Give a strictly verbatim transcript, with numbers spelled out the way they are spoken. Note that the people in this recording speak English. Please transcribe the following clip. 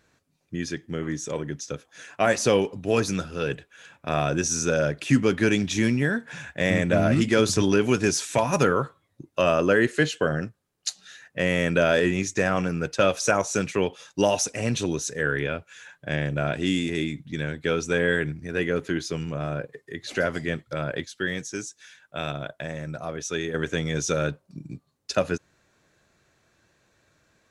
music, movies, all the good stuff. All right, so Boys in the Hood. Uh, this is uh, Cuba Gooding Junior And mm-hmm. uh, he goes to live with his father, uh, Larry Fishburne. And, uh, and he's down in the tough South Central Los Angeles area. And uh, he, he, you know, goes there and they go through some uh, extravagant uh, experiences. Uh, and obviously everything is uh, tough as